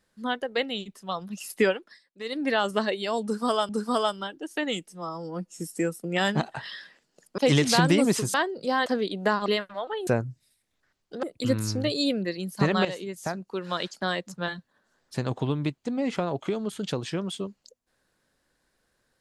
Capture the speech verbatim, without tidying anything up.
Bunlarda ben eğitim almak istiyorum. Benim biraz daha iyi olduğum alan, alanlarda sen eğitim almak istiyorsun. Yani peki İletişim ben değil nasıl? misin Ben yani tabii iddialıyım ama sen? iletişimde Hmm. iyiyimdir. Senin İnsanlarla mes iletişim sen kurma, ikna etme. senin okulun bitti mi? Şu an okuyor musun? Çalışıyor musun?